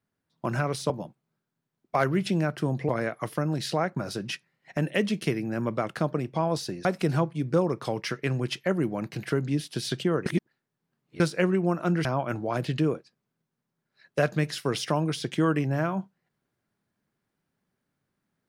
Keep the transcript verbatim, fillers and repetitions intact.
on how to solve them by reaching out to employ a friendly Slack message and educating them about company policies. I can help you build a culture in which everyone contributes to security because everyone understands how and why to do it. That makes for a stronger security now